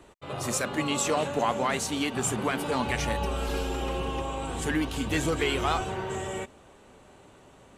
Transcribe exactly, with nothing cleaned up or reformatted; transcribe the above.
C'est sa punition pour avoir essayé de se goinfrer en cachette. Celui qui désobéira